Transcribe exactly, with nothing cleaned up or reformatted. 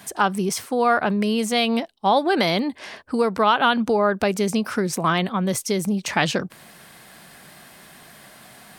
of these four amazing, all women, who were brought on board by Disney Cruise Line on this Disney Treasure.